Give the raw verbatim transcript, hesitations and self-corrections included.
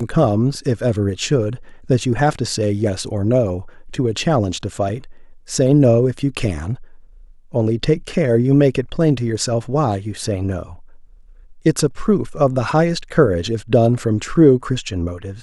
comes, if ever it should, that you have to say yes or no to a challenge to fight, say no if you can. Only take care you make it plain to yourself why you say no. It's a proof of the highest courage if done from true Christian motives.